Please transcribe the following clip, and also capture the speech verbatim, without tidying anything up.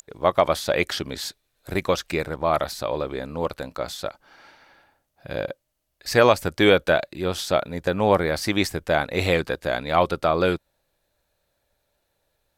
vakavassa eksymisrikoskierrevaarassa olevien nuorten kanssa sellaista työtä, jossa niitä nuoria sivistetään, eheytetään ja autetaan löytämään